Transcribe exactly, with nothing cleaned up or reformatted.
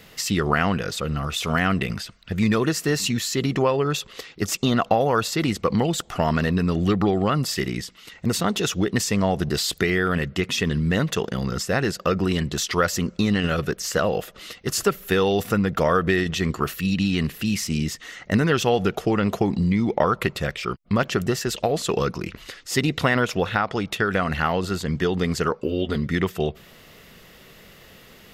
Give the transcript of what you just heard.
see around us and our surroundings. Have you noticed this, you city dwellers? It's in all our cities, but most prominent in the liberal-run cities. And it's not just witnessing all the despair and addiction and mental illness. That is ugly and distressing in and of itself. It's the filth and the garbage and graffiti and feces. And then there's all the quote-unquote new architecture. Much of this is also ugly. City planners will happily tear down houses and buildings that are old and beautiful